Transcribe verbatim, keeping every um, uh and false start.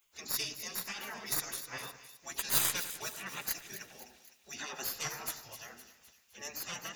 In C inside our resource file, which is shipped with our executable, we have a samples folder, and inside that